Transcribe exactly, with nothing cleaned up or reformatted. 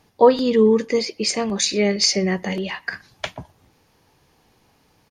Ohi hiru urtez izango ziren senatariak.